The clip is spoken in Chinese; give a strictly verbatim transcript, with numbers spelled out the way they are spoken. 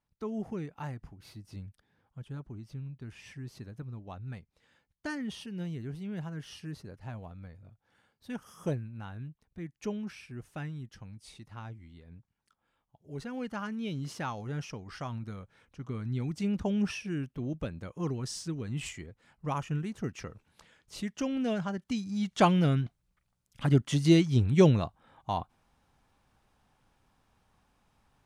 都会爱普希金啊，觉得普希金的诗写得这么的完美。但是呢，也就是因为他的诗写得太完美了，所以很难被忠实翻译成其他语言。我现在为大家念一下我现在手上的这个牛津通识读本的俄罗斯文学 Russian Literature， 其中呢，它的第一章呢，它就直接引用了啊